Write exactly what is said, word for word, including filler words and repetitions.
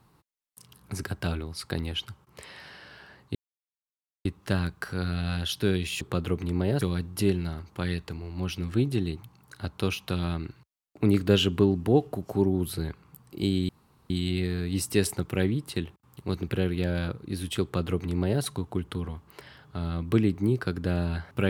Изготавливался, конечно. Итак, э, что еще подробнее? Моя всё отдельно, поэтому можно выделить. А то, что у них даже был бог кукурузы и, и естественно, правитель. Вот, например, я изучил подробнее майяскую культуру. Э, Были дни, когда